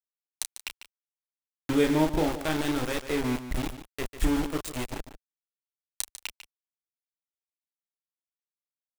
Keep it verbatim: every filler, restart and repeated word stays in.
Due moko ka nenore e wi pi e chuny otieno.